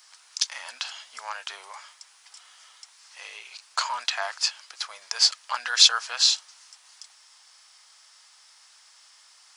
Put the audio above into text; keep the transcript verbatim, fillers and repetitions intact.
And you want to do a contact between this undersurface